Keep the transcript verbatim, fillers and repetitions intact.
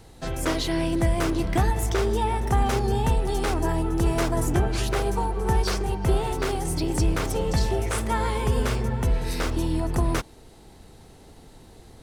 Сажай на гигантские колени, в ванне воздушной, в облачной пене, среди птичьих стай. Ее